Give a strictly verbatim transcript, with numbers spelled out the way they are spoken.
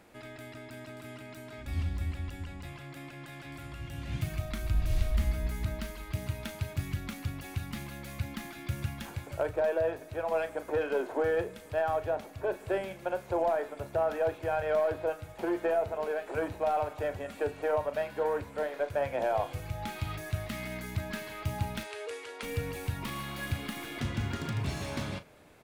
Okay, ladies and gentlemen and competitors, we're now just fifteen minutes away from the start of the Oceania Open two thousand eleven Canoe Slalom Championships here on the Mangori Stream at Mangahao.